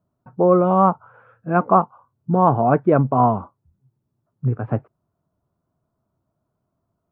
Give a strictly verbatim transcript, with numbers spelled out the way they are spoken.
โปลอแล้วก็หม้อหอเจียมปอนี่ภาษา